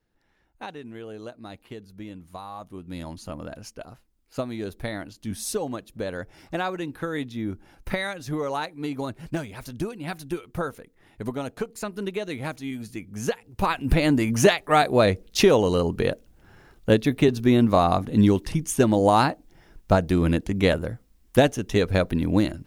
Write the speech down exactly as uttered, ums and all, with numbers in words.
I didn't really let my kids be involved with me on some of that stuff. Some of you as parents do so much better. And I would encourage you, parents who are like me going, no, you have to do it and you have to do it perfect. If we're going to cook something together, you have to use the exact pot and pan the exact right way. Chill a little bit. Let your kids be involved, and you'll teach them a lot by doing it together. That's a tip helping you win.